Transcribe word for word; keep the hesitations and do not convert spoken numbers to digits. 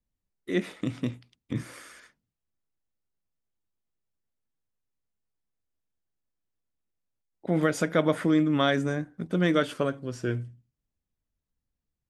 Conversa acaba fluindo mais, né? Eu também gosto de falar com você.